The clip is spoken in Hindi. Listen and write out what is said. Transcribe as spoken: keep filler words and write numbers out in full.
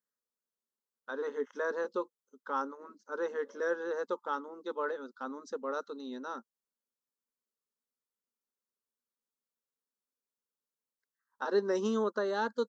अरे हिटलर है तो कानून, अरे हिटलर है तो कानून के बड़े, कानून से बड़ा तो नहीं है ना। अरे नहीं होता यार, तो